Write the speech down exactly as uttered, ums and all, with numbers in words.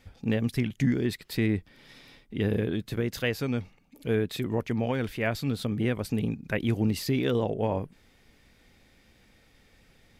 nærmest helt dyrisk til ja, tilbage i tresserne, øh, til Roger Moore i halvfjerdserne, som mere var sådan en, der ironiserede over